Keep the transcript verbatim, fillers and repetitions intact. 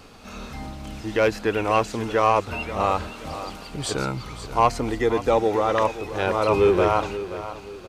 You guys did an awesome job. Uh, it's awesome to get a double right off the, right off the bat.